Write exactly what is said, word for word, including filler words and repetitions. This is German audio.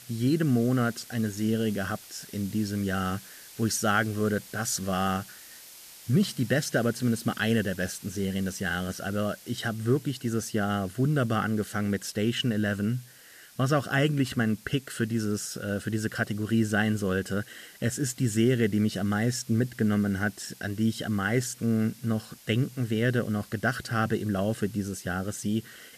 jeden Monat eine Serie gehabt in diesem Jahr, wo ich sagen würde, das war nicht die beste, aber zumindest mal eine der besten Serien des Jahres. Aber ich habe wirklich dieses Jahr wunderbar angefangen mit Station elf, was auch eigentlich mein Pick für, dieses, äh, für diese Kategorie sein sollte. Es ist die Serie, die mich am meisten mitgenommen hat, an die ich am meisten noch denken werde und auch gedacht habe im Laufe dieses Jahres. Sie